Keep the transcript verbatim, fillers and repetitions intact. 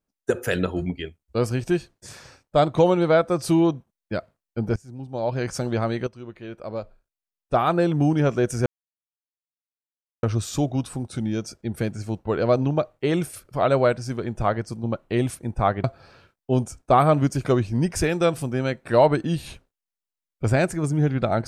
der Pfeil nach oben gehen. Das ist richtig. Dann kommen wir weiter zu, ja, und das muss man auch ehrlich sagen, wir haben eh gerade drüber geredet, aber Darnell Mooney hat letztes Jahr schon so gut funktioniert im Fantasy Football. Er war Nummer elf für alle Wide Receiver in Targets und Nummer elf in Targets. Und daran wird sich, glaube ich, nichts ändern. Von dem her glaube ich, das Einzige, was mir halt wieder Angst